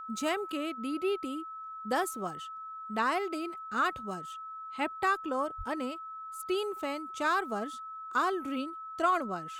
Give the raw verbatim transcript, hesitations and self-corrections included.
જેમ કે ડીડીટી દસ વર્ષ, ડાયલ્ડિન આઠ વર્ષ, હેપ્ટાક્લોર અને સ્ટીનફેન ચાર વર્ષ, આલ્ડ્રીન ત્રણ વર્ષ.